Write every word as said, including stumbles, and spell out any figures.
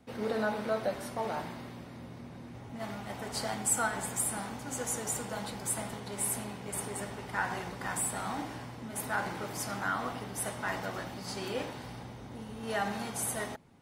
Na biblioteca escolar. Meu nome é Tatiane Soares dos Santos, eu sou estudante do Centro de Ensino e Pesquisa Aplicada em Educação, mestrado em profissional aqui do CEPAI da U F G, e a minha dissertação